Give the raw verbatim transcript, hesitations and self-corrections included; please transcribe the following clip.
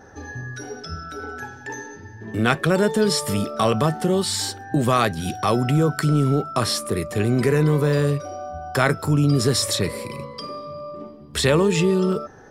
Nakladatelství Albatros uvádí audioknihu Astrid Lindgrenové Karkulín ze střechy. Přeložil